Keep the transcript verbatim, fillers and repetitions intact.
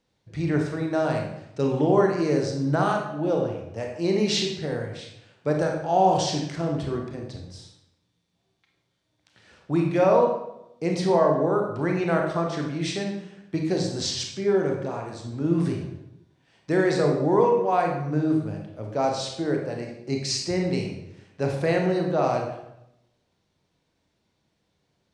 Peter three nine, the Lord is not willing that any should perish, but that all should come to repentance. We go into our work bringing our contribution because the Spirit of God is moving. There is a worldwide movement of God's Spirit that is extending the family of God